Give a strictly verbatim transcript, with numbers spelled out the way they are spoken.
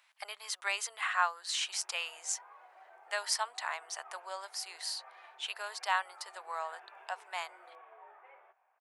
and in his brazen house she stays, though sometimes at the will of Zeus she goes down into the world of men.